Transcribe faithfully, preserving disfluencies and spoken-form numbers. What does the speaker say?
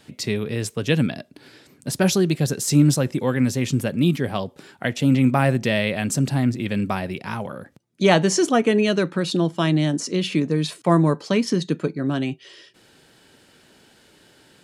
to is legitimate, especially because it seems like the organizations that need your help are changing by the day and sometimes even by the hour. Yeah, this is like any other personal finance issue. There's far more places to put your money.